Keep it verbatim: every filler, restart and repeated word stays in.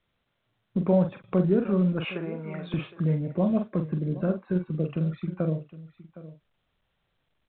Мы полностью поддерживаем расширение и осуществление планов по стабилизации освобожденных секторов.